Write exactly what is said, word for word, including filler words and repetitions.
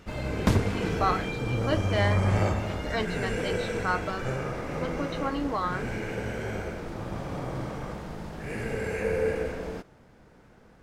box to be clicked in, your internet thing should pop up. Click which one you want.